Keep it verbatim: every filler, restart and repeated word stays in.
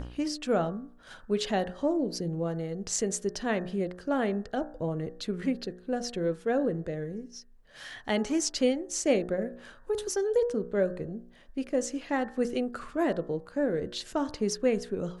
His drum, which had holes in one end since the time he had climbed up on it to reach a cluster of rowan berries, and his tin sabre, which was a little broken, because he had with incredible courage fought his way through a